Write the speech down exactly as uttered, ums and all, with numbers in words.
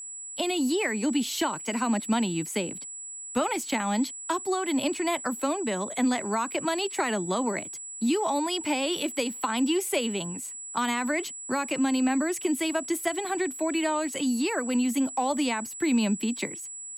In a year, you'll be shocked at how much money you've saved. Bonus challenge, upload an internet or phone bill and let Rocket Money try to lower it. You only pay if they find you savings. On average, Rocket Money members can save up to seven hundred forty dollars a year when using all the app's premium features.